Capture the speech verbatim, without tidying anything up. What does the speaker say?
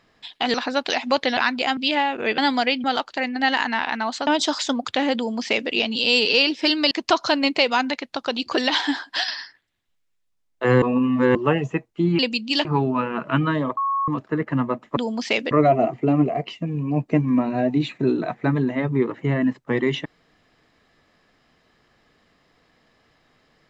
يعني لحظات الاحباط اللي عندي امل بيها بيبقى انا مريت بمال اكتر ان انا لا انا انا وصلت كمان شخص مجتهد ومثابر. يعني ايه ايه الفيلم اللي الطاقه ان انت يبقى عندك الطاقه دي كلها؟ أم، والله يا ستي، اللي بيديلك هو انا يعتبر زي ما قلت لك انا بتفرج ومثابر. على افلام الاكشن، ممكن ماليش في الافلام اللي هي بيبقى فيها انسبيريشن